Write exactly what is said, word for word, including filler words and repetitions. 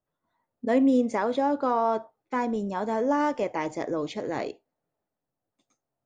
裡面走咗個塊面有笪瘌嘅大隻佬出嚟